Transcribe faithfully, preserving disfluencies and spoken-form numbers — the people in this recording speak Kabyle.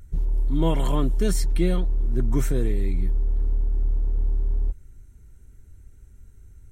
Merrɣemt azekka deg ufrag.